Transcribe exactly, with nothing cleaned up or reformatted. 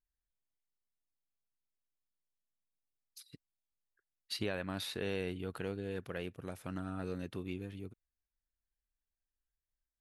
Sí, además eh, yo creo que por ahí, por la zona donde tú vives, yo